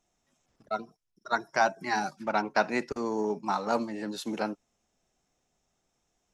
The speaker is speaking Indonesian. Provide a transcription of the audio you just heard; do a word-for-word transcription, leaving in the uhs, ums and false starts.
Berangkatnya berangkatnya itu malam jam sembilan